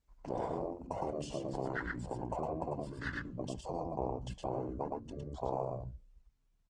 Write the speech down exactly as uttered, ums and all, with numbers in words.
Conservation for conservation,